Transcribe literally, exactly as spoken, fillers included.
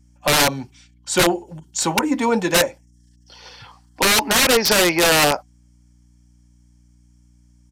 Um, so, so what are you doing today? Well, nowadays I, uh,